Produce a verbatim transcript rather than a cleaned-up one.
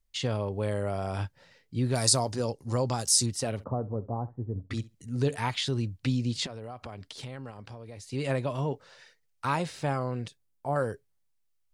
show where uh, you guys all built robot suits out of cardboard boxes and beat actually beat each other up on camera on Public Access T V. And I go, oh, I found art